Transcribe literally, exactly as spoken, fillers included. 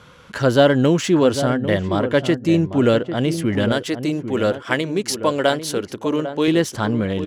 एक हजार णवशीं वर्सा डेन्मार्काचे तीन पुलर आनी स्विडनाचे तीन पुलर हांणी मिक्स पंगडांत सर्त करून पयलें स्थान मेळयलें.